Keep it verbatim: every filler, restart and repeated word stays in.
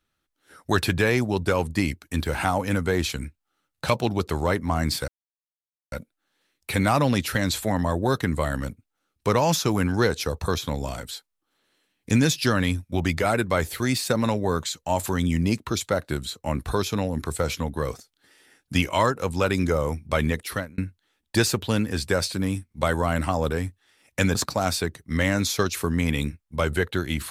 where today we'll delve deep into how innovation, coupled with the right mindset, can not only transform our work environment, but also enrich our personal lives. In this journey, we'll be guided by three seminal works offering unique perspectives on personal and professional growth. The Art of Letting Go by Nick Trenton, Discipline is Destiny by Ryan Holiday, and this classic Man's Search for Meaning by Victor E.